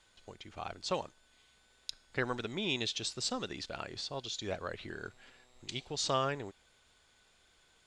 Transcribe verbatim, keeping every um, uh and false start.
zero point two five, and so on. Okay, remember the mean is just the sum of these values, so I'll just do that right here. An equal sign, and we